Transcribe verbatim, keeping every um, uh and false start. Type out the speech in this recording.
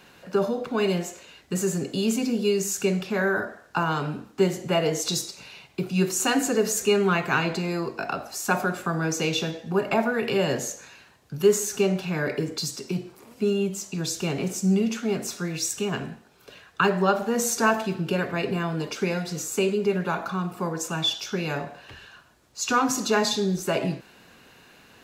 The whole point is this is an easy to use skincare um, this, that is just, if you have sensitive skin like I do, uh, suffered from rosacea, whatever it is, this skincare is just, it feeds your skin. It's nutrients for your skin. I love this stuff. You can get it right now in the Trio to savingdinner.com forward slash Trio. Strong suggestions that you